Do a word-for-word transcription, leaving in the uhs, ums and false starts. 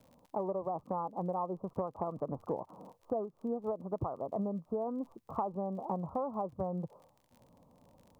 a little restaurant, and then all these historic homes and the school. So she has a rented apartment. And then Jim's cousin and her husband